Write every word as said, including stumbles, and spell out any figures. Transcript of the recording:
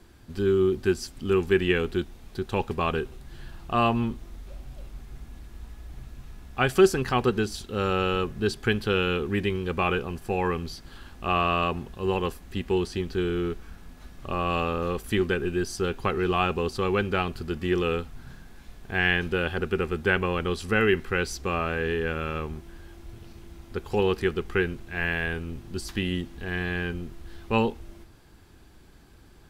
do this little video to, to talk about it. Um, I first encountered this uh, this printer reading about it on forums. Um, a lot of people seem to uh, feel that it is uh, quite reliable, so I went down to the dealer and uh, had a bit of a demo, and I was very impressed by um, the quality of the print and the speed, and well,